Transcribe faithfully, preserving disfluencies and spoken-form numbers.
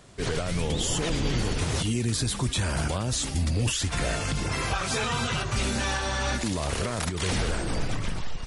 Verano, solo lo que quieres escuchar. Más música. Barcelona Latina. La radio del verano.